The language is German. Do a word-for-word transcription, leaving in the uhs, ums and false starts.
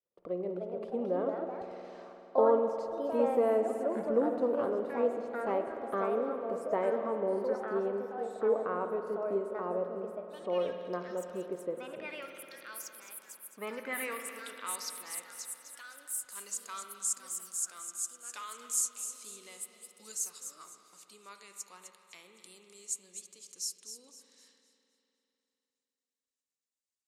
bringen, nicht nur Kinder. Und diese Blutung an und für sich zeigt an, dass dein Hormonsystem so arbeitet, wie es arbeiten soll, nach Naturgesetzen. Wenn die Periodensblutung ausbleibt, kann es ganz, ganz, ganz, ganz viele Ursachen haben. Auf die mag ich jetzt gar nicht eingehen. Mir ist nur wichtig, dass du